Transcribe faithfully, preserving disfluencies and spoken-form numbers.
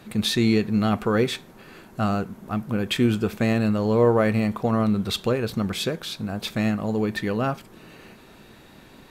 You can see it in operation. Uh, I'm going to choose the fan in the lower right hand corner on the display. That's number six, and that's fan all the way to your left.